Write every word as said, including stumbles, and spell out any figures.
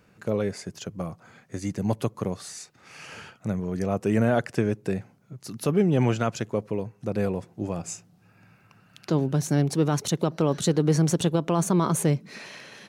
Ale jestli třeba jezdíte motocross nebo děláte jiné aktivity. Co, co by mě možná překvapilo, Danielo, u vás? To vůbec nevím, co by vás překvapilo, protože to by jsem se překvapila sama asi.